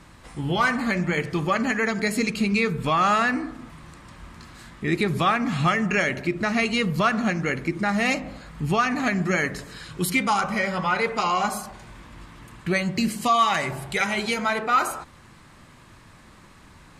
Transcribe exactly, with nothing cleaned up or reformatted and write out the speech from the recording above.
One hundred, तो one hundred हम कैसे लिखेंगे, वन, ये देखिए वन हंड्रेड, कितना है ये, वन हंड्रेड, कितना है, वन हंड्रेड। उसके बाद है हमारे पास ट्वेंटी फाइव, क्या है ये हमारे पास,